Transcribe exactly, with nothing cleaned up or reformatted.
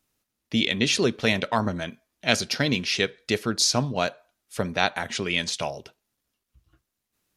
The initially planned armament as a training ship differed somewhat from that actually installed.